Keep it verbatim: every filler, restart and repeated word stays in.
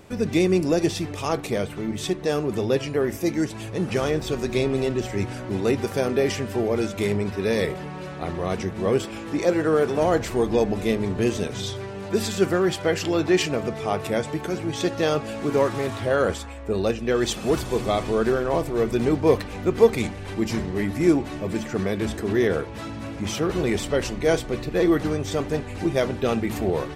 The Gaming Legacy Podcast, where we sit down with the legendary figures and giants of the gaming industry who laid the foundation for what is gaming today. I'm Roger Gross, the editor-at-large for Global Gaming Business. This is a very special edition of the podcast because we sit down with Art Mantaris, the legendary sportsbook operator and author of the new book, The Bookie, which is a review of his tremendous career. He's certainly a special guest, but today we're doing something we haven't done before.